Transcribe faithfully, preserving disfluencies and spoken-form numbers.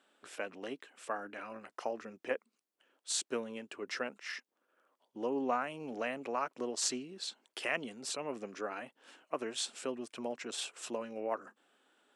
fed lake far down in a cauldron pit, spilling into a trench, low-lying, landlocked little seas, canyons, some of them dry, others filled with tumultuous flowing water.